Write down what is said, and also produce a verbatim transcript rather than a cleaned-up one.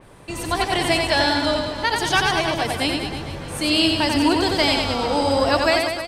Representando... Cara, você joga Halo faz tempo? Sim, faz muito tempo. O, eu conheço...